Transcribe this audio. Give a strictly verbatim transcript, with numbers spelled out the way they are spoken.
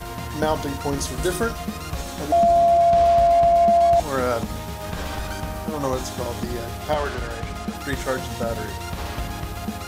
mounting points were different. Or uh, I don't know what it's called, the uh, power generation, recharge the battery.